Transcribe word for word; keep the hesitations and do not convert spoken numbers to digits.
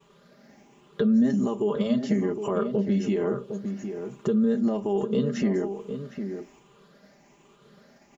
The mid-level anterior part will be here. The mid-level inferior